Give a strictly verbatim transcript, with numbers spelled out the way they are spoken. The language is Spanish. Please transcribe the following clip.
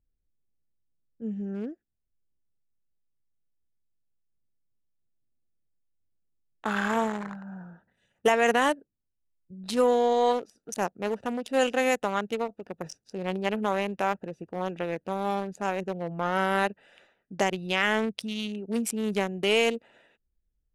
Ujú. Ah, la verdad, yo, o sea, me gusta mucho el reguetón antiguo porque pues soy una niña de los noventa, crecí con el reguetón, ¿sabes? Don Omar, Daddy Yankee, Wisin y Yandel.